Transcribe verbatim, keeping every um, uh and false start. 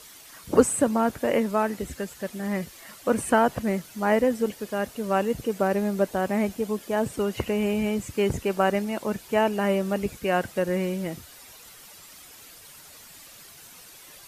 उस समात का अहवाल डिस्कस करना है और साथ में माहिरा जुल्फ़िकार के वालिद के बारे में बताना है कि वो क्या सोच रहे हैं इस केस के बारे में और क्या लाएअमल इख्तियार कर रहे हैं।